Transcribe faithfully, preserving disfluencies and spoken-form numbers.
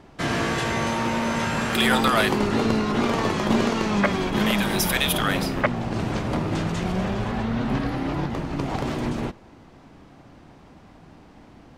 Clear on the right. The leader has finished the race.